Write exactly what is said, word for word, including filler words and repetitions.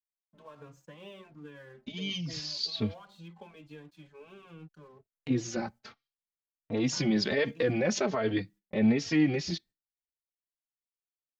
do Adam Sandler. Isso. Tem um monte de comediante junto. Exato. É esse mesmo. É, é nessa vibe. É nesse, nesse